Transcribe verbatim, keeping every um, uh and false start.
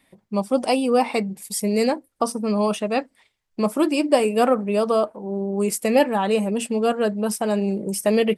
المفروض اي واحد في سننا خاصة ان هو شباب المفروض يبدأ يجرب رياضة ويستمر عليها، مش مجرد مثلا يستمر